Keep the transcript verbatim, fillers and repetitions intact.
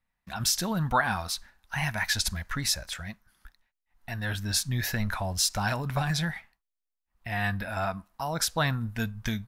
I'm still in Browse. I have access to my presets, right? And there's this new thing called Style Advisor. And um, I'll explain the, the